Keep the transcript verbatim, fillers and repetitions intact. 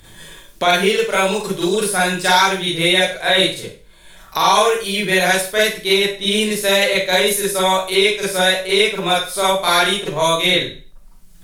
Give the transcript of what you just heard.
पहिल प्रमुख दूर संचार विधेयक अछि और ई बृहस्पति के तीन सौ इक्कीस सौ एक सौ एक मत सँ पारित भ गेल।